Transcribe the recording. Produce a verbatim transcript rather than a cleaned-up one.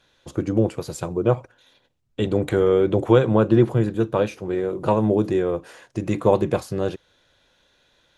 Parce que du bon, tu vois, ça c'est un bonheur. Et donc, euh, donc ouais, moi, dès les premiers épisodes, pareil, je suis tombé euh, grave amoureux des, euh, des décors, des personnages.